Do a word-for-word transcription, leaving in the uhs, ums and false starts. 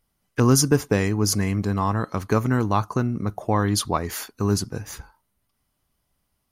Elizabeth Bay was named in honour of Governor Lachlan Macquarie's wife, Elizabeth.